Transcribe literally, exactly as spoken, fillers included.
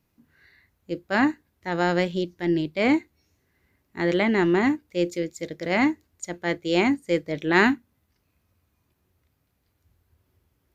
இப்போ தவாவை ஹீட் பண்ணிவிட்டு அதில் நம்ம தேய்ச்சி வச்சுருக்கிற சப்பாத்தியை சேர்த்துடலாம்.